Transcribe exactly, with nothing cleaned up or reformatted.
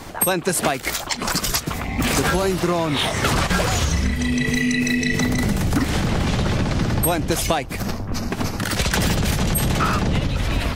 Plant the spike. Deploying drone. Plant the spike.